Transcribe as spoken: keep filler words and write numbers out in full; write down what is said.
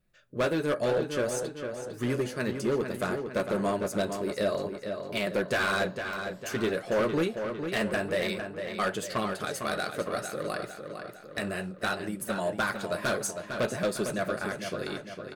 Whether they're all just really trying to deal with the fact that their mom was mentally ill and their dad treated it horribly, and then they are just traumatized by that for the rest of their life, and then that leads them all back to the house, but the house was never actually